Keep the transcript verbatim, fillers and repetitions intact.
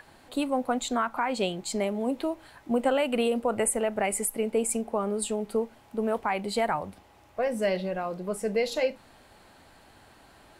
que vão continuar com a gente, né? Muito, muita alegria em poder celebrar esses trinta e cinco anos junto do meu pai e do Geraldo. Pois é, Geraldo, você deixa aí